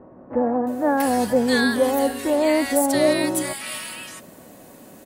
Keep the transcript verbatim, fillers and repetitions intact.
Gonna be yesterday.